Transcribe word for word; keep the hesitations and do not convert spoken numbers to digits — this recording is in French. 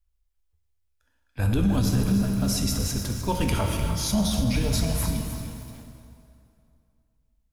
La demoiselle assiste à cette chorégraphie sans songer à s'enfuir.